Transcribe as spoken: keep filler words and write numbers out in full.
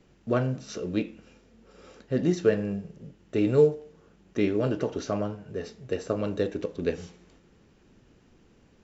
once a week at least when they know they want to talk to someone there's there's someone there to talk to them